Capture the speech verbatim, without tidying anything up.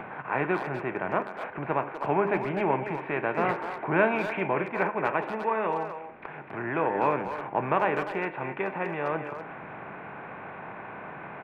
아이돌 컨셉이라나? 그러면서 막 검은색 미니 원피스에다가 고양이 귀 머리띠를 하고 나가시는 거예요. 물론 엄마가 이렇게 젊게 살면